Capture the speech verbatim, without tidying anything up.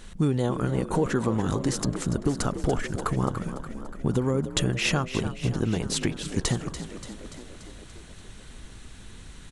We were now only a quarter of a mile distant from the built-up portion of Kawamo, where the road turned sharply into the main street of the town.